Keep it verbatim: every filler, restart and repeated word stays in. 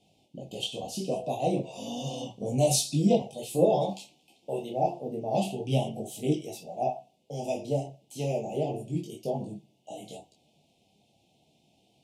La cage thoracique, alors pareil, on, on inspire très fort hein, au, démarrage, au démarrage pour bien gonfler, et à ce moment-là, on va bien tirer en arrière, le but étant de, avec un